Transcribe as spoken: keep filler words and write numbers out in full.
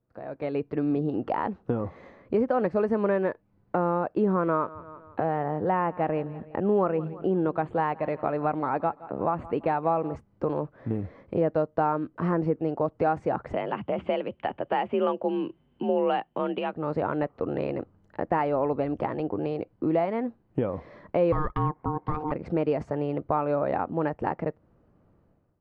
jotka ei oikein liittynyt mihinkään. Joo. Ja sitten onneksi oli semmoinen uh, ihana uh, lääkäri, nuori, innokas lääkäri, joka oli varmaan aika vastikään valmistunut. Niin. Ja tota, hän sitten niinku otti asiakseen lähteä selvittämään tätä. Ja silloin kun mulle on diagnoosi annettu, niin tämä ei ole ollut vielä mikään niin, kuin niin yleinen. Joo. Ei ole esimerkiksi mediassa niin paljon ja monet lääkärit